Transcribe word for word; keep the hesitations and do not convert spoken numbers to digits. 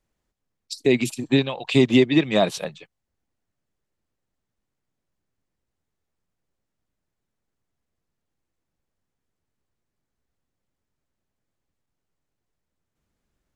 Sevgisizliğine okey diyebilir mi yani sence?